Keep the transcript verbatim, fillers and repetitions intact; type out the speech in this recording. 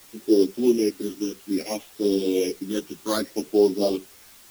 tuturor lawmakers that we asked uh, to get a price proposal